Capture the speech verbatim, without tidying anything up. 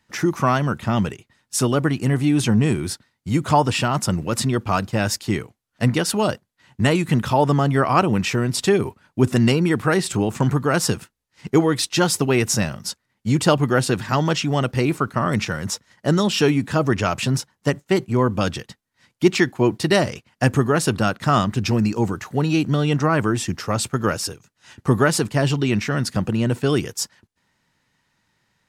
True crime or comedy, celebrity interviews or news, you call the shots on what's in your podcast queue. And guess what? Now you can call them on your auto insurance too with the Name Your Price tool from Progressive. It works just the way it sounds. You tell Progressive how much you want to pay for car insurance, and they'll show you coverage options that fit your budget. Get your quote today at Progressive dot com to join the over twenty-eight million drivers who trust Progressive. Progressive Casualty Insurance Company and Affiliates.